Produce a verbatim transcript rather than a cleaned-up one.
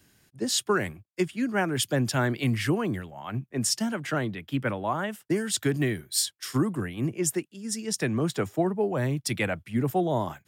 This spring, if you'd rather spend time enjoying your lawn instead of trying to keep it alive, there's good news. TruGreen is the easiest and most affordable way to get a beautiful lawn.